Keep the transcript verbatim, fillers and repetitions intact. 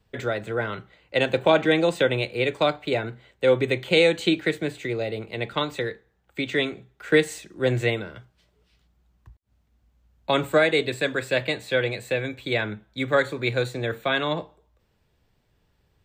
rides around. And at the Quadrangle, starting at eight o'clock p m, there will be the K O T Christmas tree lighting and a concert featuring Chris Renzema. On Friday, December second, starting at seven p m, U Parks will be hosting their final